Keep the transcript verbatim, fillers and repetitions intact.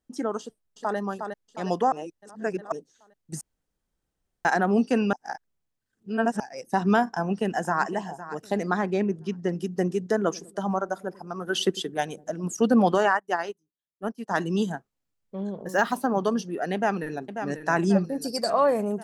انت لو رشيتي عليه ميه يعني الموضوع جدا. انا ممكن ان انا فاهمه انا ممكن ازعق لها واتخانق معاها جامد جدا جدا جدا لو شفتها مره داخله الحمام من غير شبشب. يعني المفروض الموضوع يعدي عادي لو انت بتعلميها، بس انا حاسه الموضوع مش بيبقى نابع من من التعليم. انت كده اه يعني انت